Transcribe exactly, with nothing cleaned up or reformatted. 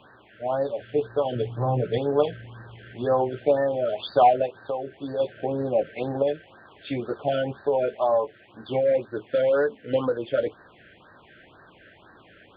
right, a sister on the throne of England. You know what I'm saying? Uh, Charlotte Sophia, Queen of England. She was a consort of George the Third. Remember, they tried to